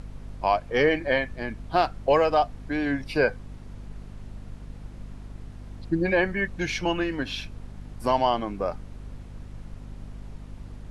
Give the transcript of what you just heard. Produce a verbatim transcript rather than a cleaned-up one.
Ha, en en en. Ha, orada bir ülke. Çin'in en büyük düşmanıymış zamanında.